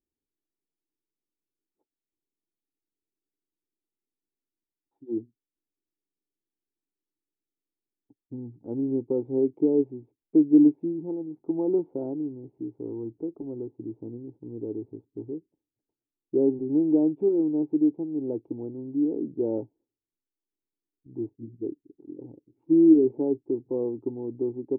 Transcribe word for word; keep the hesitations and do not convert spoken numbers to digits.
Sí, mm, a mí me pasa de que a veces, pues yo le estoy hablando es como a los animes y eso de vuelta, como a las series animes a mirar esas cosas. Y a veces me engancho de una serie también la quemo en un día y ya decís, de- sí, exacto, pa- como doce